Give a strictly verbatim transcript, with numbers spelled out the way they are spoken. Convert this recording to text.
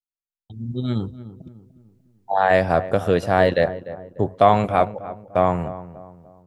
อืมใช่ครับก็คือใช่เลยถูกต้องครับถูกต้อง